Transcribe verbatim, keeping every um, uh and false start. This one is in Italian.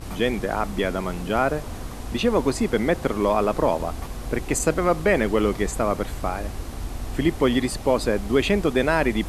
gente abbia da mangiare, diceva così per metterlo alla prova, perché sapeva bene quello che stava per fare. Filippo gli rispose: duecento denari di